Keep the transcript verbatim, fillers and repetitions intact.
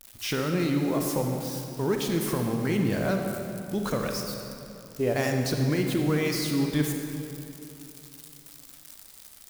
journey. You are from originally from Romania, Bucharest, yes. and made your way through different